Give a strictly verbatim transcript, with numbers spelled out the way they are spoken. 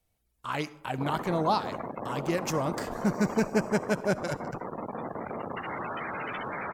I, I'm not going to lie. I get drunk.